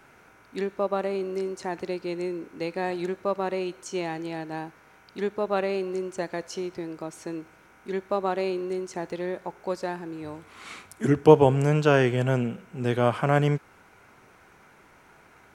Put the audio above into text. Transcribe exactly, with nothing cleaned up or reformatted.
율법 아래 있는 자들에게는 내가 율법 아래 있지 아니하나 율법 아래 있는 자같이 된 것은 율법 아래 있는 자들을 얻고자 함이요. 율법 없는 자에게는 내가 하나님